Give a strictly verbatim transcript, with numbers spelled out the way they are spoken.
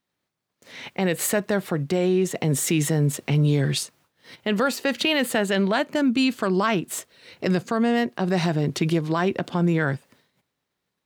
And it's set there for days and seasons and years. In verse fifteen, it says, and let them be for lights in the firmament of the heaven to give light upon the earth.